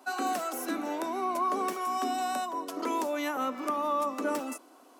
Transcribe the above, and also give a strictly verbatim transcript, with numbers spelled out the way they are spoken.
آسمون رو روی ابرار است.